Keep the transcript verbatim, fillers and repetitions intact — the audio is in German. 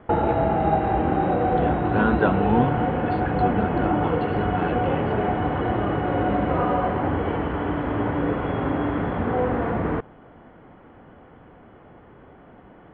Der Prince d'Amour ist ein sogenannter Artisanalkäse.